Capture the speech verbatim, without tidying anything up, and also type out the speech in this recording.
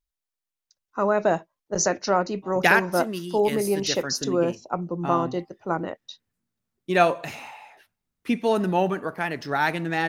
However, the Zentradi brought that, over four million ships to Earth and bombarded um, the planet. You know, people in the moment were kind of dragging the match